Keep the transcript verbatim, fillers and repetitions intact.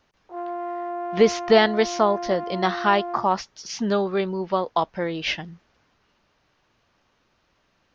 This then resulted in a high-cost snow removal operation.